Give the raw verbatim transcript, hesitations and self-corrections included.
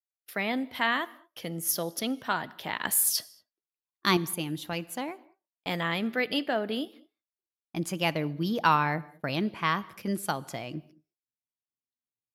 Fran Path Consulting Podcast. I'm Sam Schweitzer. And I'm Brittany Bodie. And together we are Fran Path Consulting.